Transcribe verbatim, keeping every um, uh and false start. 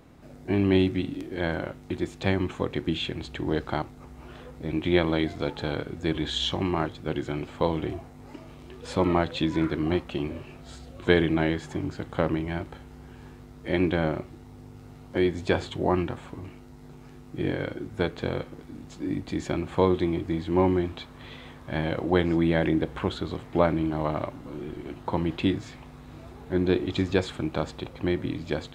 And maybe uh, it is time for Tahitians to wake up and realize that uh, there is so much that is unfolding. So much is in the making. Very nice things are coming up. And uh, it's just wonderful. Yeah, that uh, it is unfolding at this moment uh, when we are in the process of planning our uh, committees. And uh, it is just fantastic. Maybe it's just